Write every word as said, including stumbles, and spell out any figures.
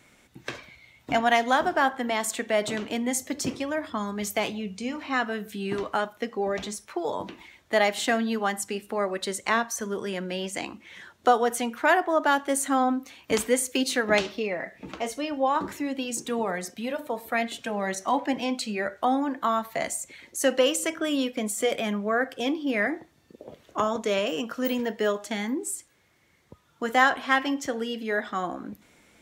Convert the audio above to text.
And what I love about the master bedroom in this particular home is that you do have a view of the gorgeous pool that I've shown you once before, which is absolutely amazing. But what's incredible about this home is this feature right here. As we walk through these doors, beautiful French doors open into your own office. So basically you can sit and work in here all day, including the built-ins, without having to leave your home.